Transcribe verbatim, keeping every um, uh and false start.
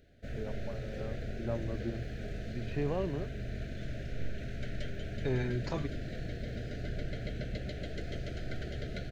Yapma ya. Planladığın bir şey var mı? Ee, tabii.